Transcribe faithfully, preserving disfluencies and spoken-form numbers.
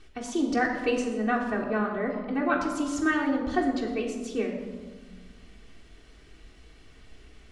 I've seen dark faces enough out yonder, and I want to see smiling and pleasanter faces here.